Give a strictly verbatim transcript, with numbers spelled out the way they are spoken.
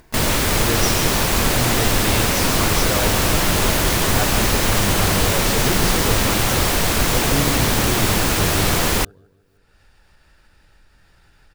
this advance myself, have people come my way. So this is a mindset. What do you do for the Lord?